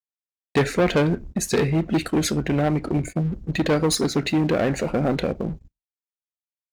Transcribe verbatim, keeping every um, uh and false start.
Der Vorteil ist der erheblich größere Dynamikumfang und die daraus resultierende einfache Handhabung.